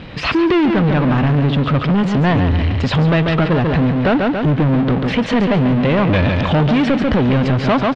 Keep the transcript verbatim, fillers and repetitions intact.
삼 대 의병이라고 말하는 게 좀 그렇긴 하지만 이제 정말 국악을 나타냈던 의병운동 세 차례가 있는데요. 네. 거기에서부터 이어져서